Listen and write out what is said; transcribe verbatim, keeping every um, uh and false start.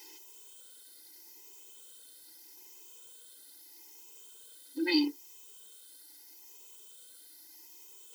Oui.